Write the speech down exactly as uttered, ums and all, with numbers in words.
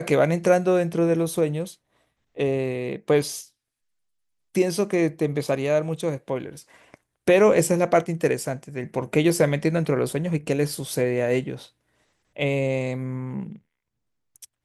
que van entrando dentro de los sueños, eh, pues pienso que te empezaría a dar muchos spoilers. Pero esa es la parte interesante del por qué ellos se meten dentro de los sueños y qué les sucede a ellos. Em,